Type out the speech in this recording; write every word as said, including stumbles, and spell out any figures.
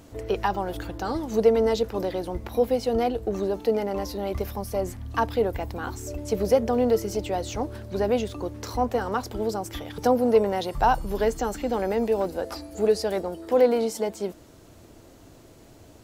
Et avant le scrutin, vous déménagez pour des raisons professionnelles ou vous obtenez la nationalité française après le quatre mars. Si vous êtes dans l'une de ces situations, vous avez jusqu'au trente et un mars pour vous inscrire. Tant que vous ne déménagez pas, vous restez inscrit dans le même bureau de vote. Vous le serez donc pour les législatives